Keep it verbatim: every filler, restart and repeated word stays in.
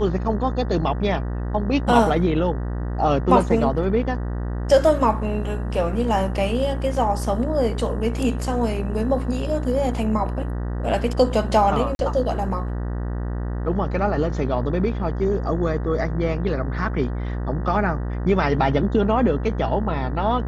thì không có cái từ mọc nha, không biết mọc là Ờ, gì luôn. Ờ tôi lên mọc Sài Gòn tôi mới biết á. chỗ tôi mọc kiểu như là cái cái giò sống rồi trộn với thịt xong rồi với mộc nhĩ các thứ là thành mọc ấy. Gọi là cái cục tròn tròn ấy, Ờ chỗ tôi gọi là mọc. đúng rồi, cái đó là lên Sài Gòn tôi mới biết thôi, chứ ở quê tôi An Giang với lại Đồng Tháp thì không có đâu. Nhưng mà bà vẫn chưa nói được cái chỗ mà nó